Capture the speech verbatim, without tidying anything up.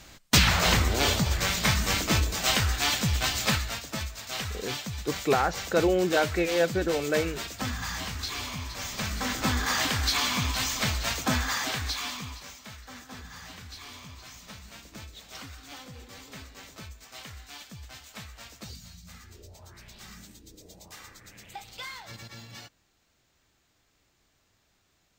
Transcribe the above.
तो क्लास करूं जाके या फिर ऑनलाइन?